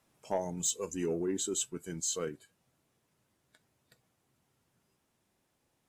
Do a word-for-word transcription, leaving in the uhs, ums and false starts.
Palms of the oasis within sight.